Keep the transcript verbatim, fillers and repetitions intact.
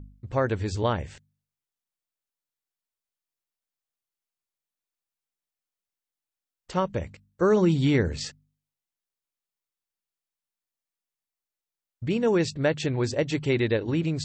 part of his life. Early years. Benoist Mechen was educated at leading